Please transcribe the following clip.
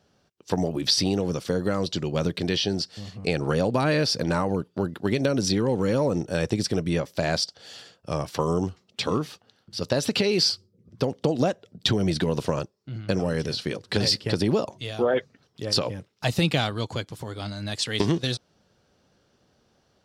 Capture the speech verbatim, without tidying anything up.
from what we've seen over the fairgrounds due to weather conditions mm-hmm. and rail bias. And now we're, we're, we're getting down to zero rail. And, and I think it's going to be a fast, uh, firm turf. So if that's the case, don't, don't let two Emmys go to the front mm-hmm. and wire this field because, because yeah, he will. Yeah. Right. Yeah. So I think, uh, real quick before we go on to the next race, mm-hmm. there's,